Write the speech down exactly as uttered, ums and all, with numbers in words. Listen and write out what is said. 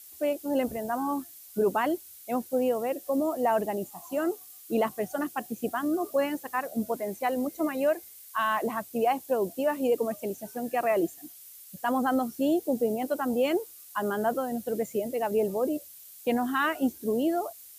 proyectos del Emprendamos Grupal hemos podido ver cómo la organización y las personas participando pueden sacar un potencial mucho mayor a las actividades productivas y de comercialización que realizan. Estamos dando así cumplimiento también al mandato de nuestro presidente Gabriel Boric, que nos ha instruido